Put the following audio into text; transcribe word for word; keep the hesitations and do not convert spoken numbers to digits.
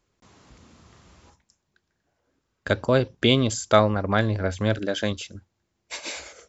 какой пенис стал нормальный размер для женщины